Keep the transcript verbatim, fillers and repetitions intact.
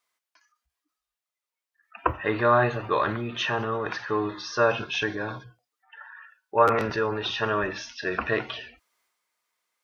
Hey guys, I've got a new channel. It's called Sergeant Sugar. What I'm going to do on this channel is to pick